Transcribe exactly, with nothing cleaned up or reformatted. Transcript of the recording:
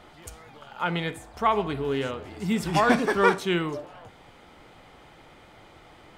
I mean, it's probably Julio. He's hard to throw to.